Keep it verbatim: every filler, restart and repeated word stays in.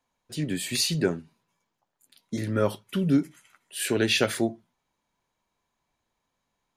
Tentative de suicide, ils meurent tous deux sur l'échafaud.